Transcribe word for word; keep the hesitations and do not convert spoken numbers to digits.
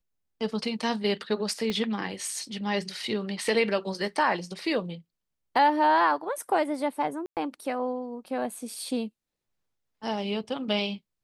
Eu vou tentar ver, porque eu gostei demais, demais do filme. Você lembra alguns detalhes do filme? Aham, algumas coisas já faz um tempo que eu, que eu assisti. Ah, eu também.